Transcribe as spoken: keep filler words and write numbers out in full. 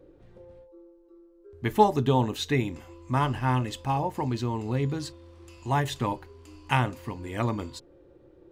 Before the dawn of steam, man harnessed power from his own labours, livestock and from the elements.